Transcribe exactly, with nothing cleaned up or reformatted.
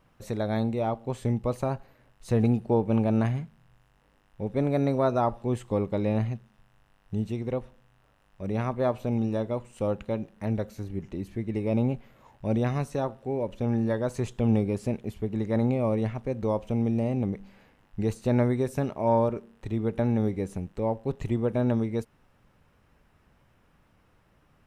ऐसे लगाएंगे। आपको सिंपल सा सेटिंग को ओपन करना है। ओपन करने के बाद आपको स्क्रॉल कर लेना है नीचे की तरफ और यहाँ पे ऑप्शन मिल जाएगा शॉर्टकट एंड एक्सेसिबिलिटी, इस पर क्लिक करेंगे और यहाँ से आपको ऑप्शन मिल जाएगा सिस्टम नेविगेशन, इस पर क्लिक करेंगे और यहाँ पे दो ऑप्शन मिल रहे हैं, गेस्चर नेविगेशन और थ्री बटन नेविगेशन। तो आपको थ्री बटन नेविगेशन